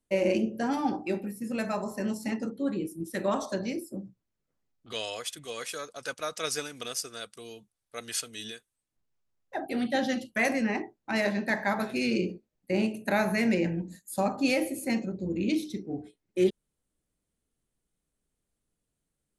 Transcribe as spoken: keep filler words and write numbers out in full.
É, então, eu preciso levar você no centro turismo. Você gosta disso? Gosto, gosto, a- até para trazer lembranças, né, pro, pra minha família. É porque muita gente pede, né? Aí a gente acaba Uhum. que tem que trazer mesmo. Só que esse centro turístico,